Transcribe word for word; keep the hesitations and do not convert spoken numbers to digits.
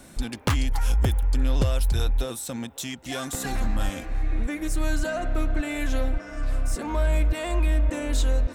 На репит, ведь ты поняла, что я тот самый тип Young Sigma. Двигай свой зад поближе, все мои деньги дышат.